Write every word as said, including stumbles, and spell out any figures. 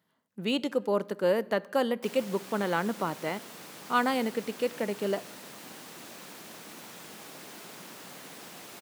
வீட்டுக்கு போறதுக்கு தத்கால்ல ticket book பண்ணலான்னு பார்த்தேன். ஆனா எனக்கு டிக்கெட் கிடைக்கல.